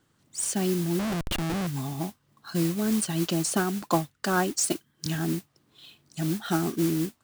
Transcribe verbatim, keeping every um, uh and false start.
細妹約左我去灣仔嘅三角街食晏飲下午